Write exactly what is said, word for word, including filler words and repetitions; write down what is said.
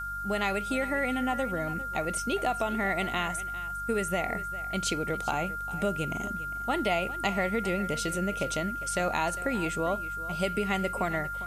When I would hear her in another room, I would sneak up on her and ask, "Who is there?" And she would reply, "The boogeyman." One day, I heard her doing dishes in the kitchen, so as per usual, I hid behind the corner